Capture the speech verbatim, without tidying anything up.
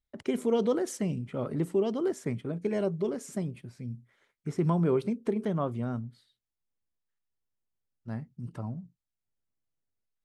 É porque ele furou adolescente, ó. Ele furou adolescente. Eu lembro que ele era adolescente, assim. Esse irmão meu hoje tem trinta e nove anos, né? Então,